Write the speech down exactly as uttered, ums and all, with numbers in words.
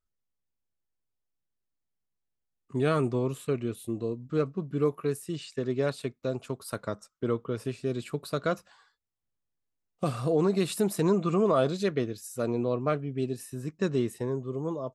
Yani doğru söylüyorsun. Doğru. Bu, bu bürokrasi işleri gerçekten çok sakat. Bürokrasi işleri çok sakat. Ah, onu geçtim. Senin durumun ayrıca belirsiz. Hani normal bir belirsizlik de değil. Senin durumun